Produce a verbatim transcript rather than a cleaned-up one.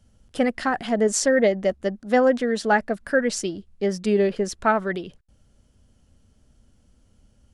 Kennicott had asserted that the villager's lack of courtesy is due to his poverty.